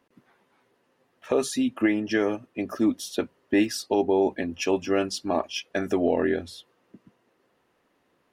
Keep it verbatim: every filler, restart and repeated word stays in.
Percy Grainger includes the bass oboe in "Children's March" and "The Warriors".